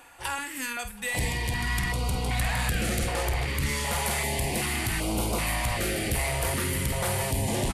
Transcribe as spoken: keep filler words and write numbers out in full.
I have days.